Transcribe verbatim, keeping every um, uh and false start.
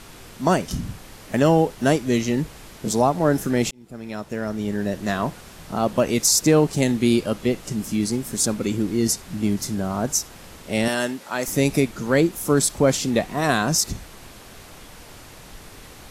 Mike, I know night vision, there's a lot more information coming out there on the internet now, uh, but it still can be a bit confusing for somebody who is new to nods. And I think a great first question to ask